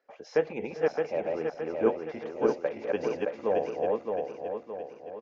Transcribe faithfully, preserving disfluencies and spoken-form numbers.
Presenting an exam campaign, located to the space beneath the floor.